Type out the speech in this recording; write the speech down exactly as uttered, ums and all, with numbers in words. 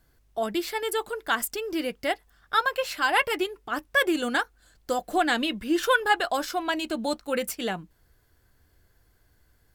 অডিশনে যখন casting director আমাকে সারাটা দিন পাত্তা দিল না, তখন আমি ভীষণভাবে অসম্মানিত বোধ করেছিলাম।